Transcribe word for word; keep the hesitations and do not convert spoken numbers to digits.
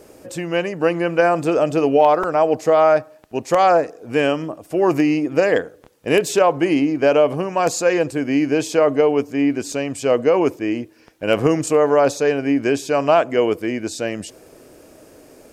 too many, bring them down to unto the water, and I will try will try them for thee there. And it shall be that of whom I say unto thee, this shall go with thee, the same shall go with thee. And of whomsoever I say unto thee, this shall not go with thee, the same shall